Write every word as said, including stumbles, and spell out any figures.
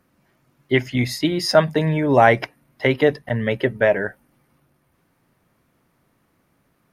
If you see something you like, take it and make it better.